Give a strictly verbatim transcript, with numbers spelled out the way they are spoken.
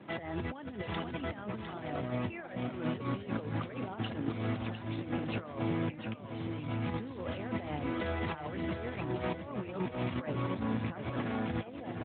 than one hundred twenty thousand miles. Here are some of this vehicle's great options. Traction control, air conditioning, dual airbags, power steering, four-wheel disc brakes,